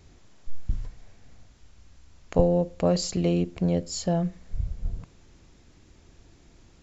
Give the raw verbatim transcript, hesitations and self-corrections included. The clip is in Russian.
попа слипнется